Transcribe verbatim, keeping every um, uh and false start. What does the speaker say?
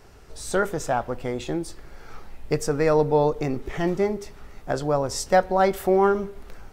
surface applications. It's available in pendant as well as step light form.